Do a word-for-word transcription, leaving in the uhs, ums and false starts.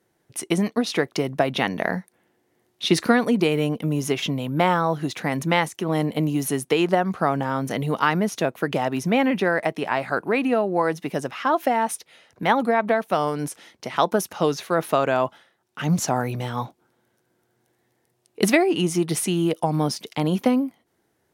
isn't restricted by gender. She's currently dating a musician named Mal, who's transmasculine and uses they-them pronouns, and who I mistook for Gabby's manager at the iHeartRadio Awards because of how fast Mal grabbed our phones to help us pose for a photo. I'm sorry, Mal. It's very easy to see almost anything